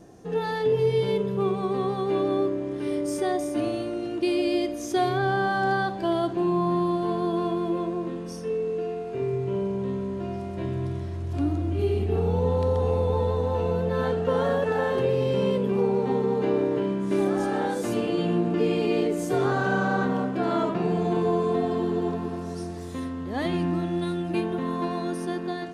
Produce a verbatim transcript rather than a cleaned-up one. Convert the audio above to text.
Malinhog sa singgit sa kabos, Panginoon nagpatalinhog sa singgit sa kabos, daigon ng Ginoo sa